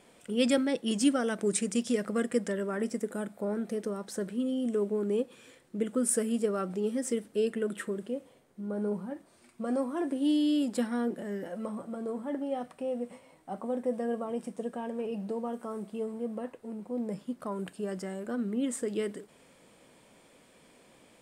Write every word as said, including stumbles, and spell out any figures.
ये जब मैं इजी वाला पूछी थी कि अकबर के दरबारी चित्रकार कौन थे, तो आप सभी लोगों ने बिल्कुल सही जवाब दिए हैं, सिर्फ एक लोग छोड़ के, मनोहर। मनोहर भी जहाँ मनोहर भी आपके अकबर के दरबारी चित्रकार में एक दो बार काम किए होंगे, बट उनको नहीं काउंट किया जाएगा। मीर सैयद